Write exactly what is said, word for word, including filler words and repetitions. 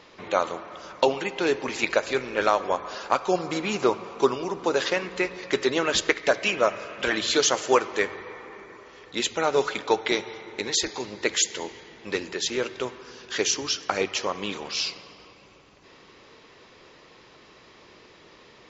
a un rito de purificación en el agua, ha convivido con un grupo de gente que tenía una expectativa religiosa fuerte. Y es paradójico que en ese contexto del desierto Jesús ha hecho amigos.